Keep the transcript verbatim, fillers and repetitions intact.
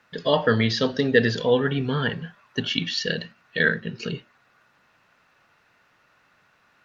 "To offer me something that is already mine," the chief said, arrogantly.